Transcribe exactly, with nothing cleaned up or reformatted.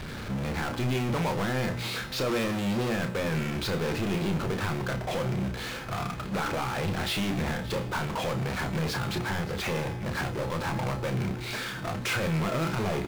นะครับจริงๆต้องบอกว่าเซอร์เวย์นี้เนี่ยเป็นเซอร์เวย์ที่ LinkedIn เขาไปทำกับคนหลากหลายอาชีพนะฮะ เจ็ดพัน คนนะครับในสามสิบห้าประเทศนะครับเราก็ทำออกมาเป็นเทรนด์ว่าเอออะไร